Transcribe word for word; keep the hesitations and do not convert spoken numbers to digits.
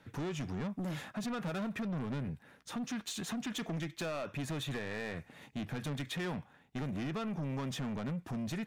보여지고요. 네. 하지만 다른 한편으로는 선출직, 선출직 공직자 비서실에 이 별정직 채용 이건 일반 공무원 채용과는 본질이